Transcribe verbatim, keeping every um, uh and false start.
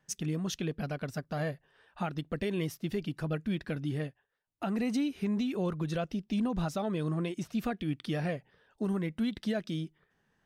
इसके लिए मुश्किलें पैदा कर सकता है। हार्दिक पटेल ने इस्तीफे की खबर ट्वीट कर दी है। अंग्रेजी, हिंदी और गुजराती तीनों भाषाओं में उन्होंने इस्तीफा ट्वीट किया है। उन्होंने ट्वीट किया कि